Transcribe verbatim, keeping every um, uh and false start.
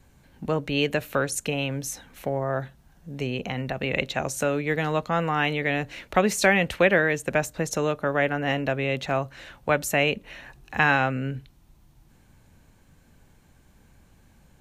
will be the first games for the N W H L. So you're going to look online. You're going to probably start on Twitter is the best place to look, or right on the N W H L website. Um,